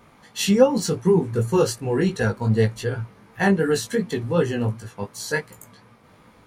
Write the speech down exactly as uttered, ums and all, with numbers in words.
She also proved the first Morita conjecture and a restricted version of the second.